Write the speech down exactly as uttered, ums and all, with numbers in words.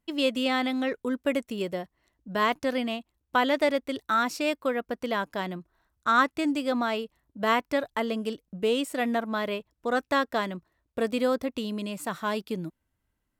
ഈ വ്യതിയാനങ്ങൾ ഉൾപ്പെടുത്തിയത് ബാറ്ററിനെ പലതരത്തിൽ ആശയക്കുഴപ്പത്തിലാക്കാനും ആത്യന്തികമായി ബാറ്റർ അല്ലെങ്കിൽ ബേസ് റണ്ണർമാരെ പുറത്താക്കാനും പ്രതിരോധ ടീമിനെ സഹായിക്കുന്നു.